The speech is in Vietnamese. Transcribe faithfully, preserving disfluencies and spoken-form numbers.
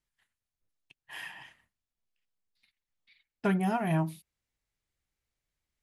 Tôi nhớ rồi không?